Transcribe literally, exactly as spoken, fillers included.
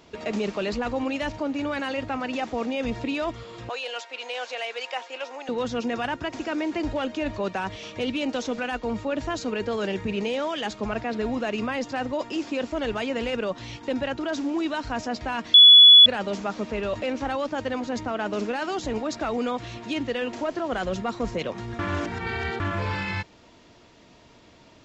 El miércoles la comunidad continúa en alerta amarilla por nieve y frío. Hoy en los Pirineos y en la Ibérica cielos muy nubosos, nevará prácticamente en cualquier cota. El viento soplará con fuerza, sobre todo en el Pirineo, las comarcas de Údar y Maestrazgo y Cierzo en el Valle del Ebro. Temperaturas muy bajas hasta grados bajo cero. En Zaragoza tenemos a esta hora dos grados, en Huesca uno y en Teruel cuatro grados bajo cero.